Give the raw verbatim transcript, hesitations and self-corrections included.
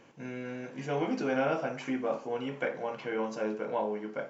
um if you're moving to another country but could only pack one carry on size bag what would you pack